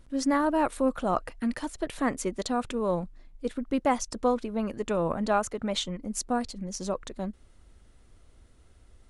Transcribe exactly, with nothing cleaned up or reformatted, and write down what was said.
It was now about four o'clock, and Cuthbert fancied that after all it would be best to boldly ring at the door and ask admission in spite of Missus Octagon.